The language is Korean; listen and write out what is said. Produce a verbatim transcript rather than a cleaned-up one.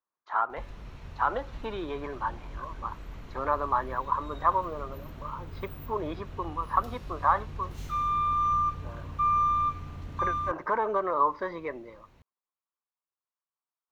자매? 자매끼리 얘기를 많이 해요. 막 전화도 많이 하고 한 번 잡으면 그냥 뭐 한 십 분, 이십 분, 뭐 삼십 분, 사십 분. 어. 그런, 그런 거는 없어지겠네요.